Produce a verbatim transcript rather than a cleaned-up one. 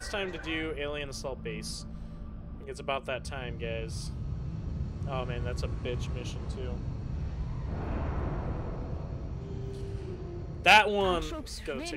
It's time to do Alien Assault Base. I think it's about that time, guys. Oh man, that's a bitch mission too. That one. Troops, go